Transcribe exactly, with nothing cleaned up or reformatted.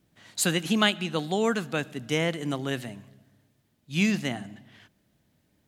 so that he might be the Lord of both the dead and the living. You then,